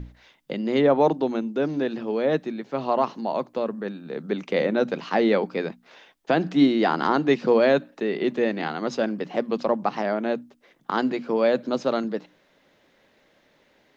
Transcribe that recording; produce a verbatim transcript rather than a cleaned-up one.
ان هي برضه من ضمن الهوايات اللي فيها رحمة اكتر بال... بالكائنات الحية وكده. فانت يعني عندك هوايات ايه تاني؟ يعني مثلا بتحب تربي حيوانات؟ عندك هوايات مثلا